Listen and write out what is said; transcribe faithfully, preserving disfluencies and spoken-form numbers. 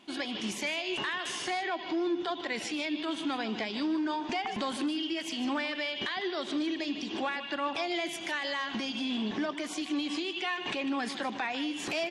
veintiséis a cero punto trescientos noventa y uno del dos mil diecinueve al dos mil veinticuatro en la escala de Gini, lo que significa que nuestro país es